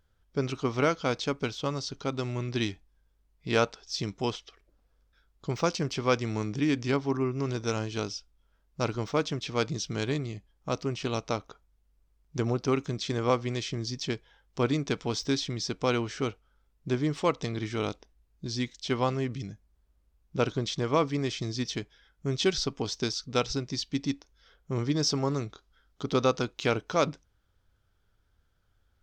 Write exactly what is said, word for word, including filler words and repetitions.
pentru că vrea ca acea persoană să cadă în mândrie. Iată-ți impostul. Când facem ceva din mândrie, diavolul nu ne deranjează. Dar când facem ceva din smerenie, atunci îl atacă. De multe ori când cineva vine și îmi zice, părinte, postez și mi se pare ușor, devin foarte îngrijorat. Zic, ceva nu-i bine. Dar când cineva vine și îmi zice, încerc să postez, dar sunt ispitit, îmi vine să mănânc, câteodată chiar cad,